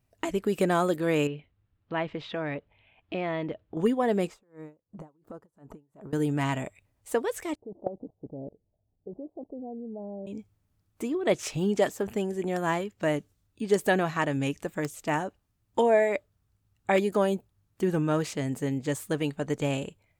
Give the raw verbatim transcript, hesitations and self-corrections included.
I think we can all agree life is short, and we want to make sure that we focus on things that really matter. So, what's got you focused today? Is there something on your mind? Do you want to change up some things in your life, but you just don't know how to make the first step? Or are you going through the motions and just living for the day